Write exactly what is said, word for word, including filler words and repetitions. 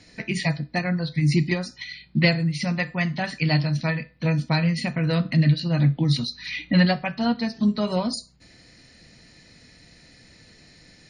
y se aceptaron los principios de rendición de cuentas y la transfer- transparencia perdón, en el uso de recursos. En el apartado tres punto dos